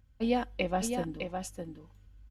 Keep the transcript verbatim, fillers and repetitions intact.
Gaia ebazten du.